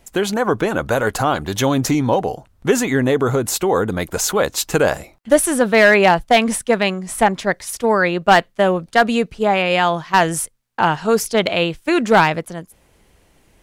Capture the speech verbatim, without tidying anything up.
There's never been a better time to join T-Mobile. Visit your neighborhood store to make the switch today. This is a very uh, Thanksgiving-centric story, but the W P I A L has uh, hosted a food drive. It's an